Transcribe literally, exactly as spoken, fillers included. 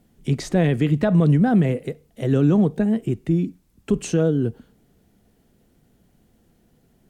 et que c'était un véritable monument, mais elle a longtemps été toute seule.